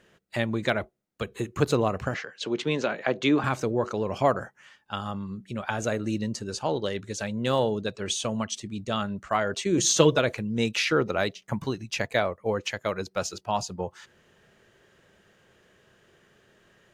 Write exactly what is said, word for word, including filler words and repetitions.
and we got to, but it puts a lot of pressure. So which means I, I do have to work a little harder, um, you know, as I lead into this holiday, because I know that there's so much to be done prior to, so that I can make sure that I completely check out or check out as best as possible.